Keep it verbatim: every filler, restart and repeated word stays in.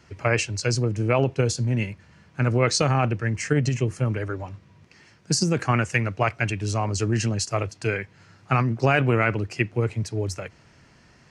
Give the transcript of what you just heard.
patients as we've developed Ursa Mini and have worked so hard to bring true digital film to everyone. This is the kind of thing that Blackmagic Design was originally started to do, and I'm glad we were able to keep working towards that.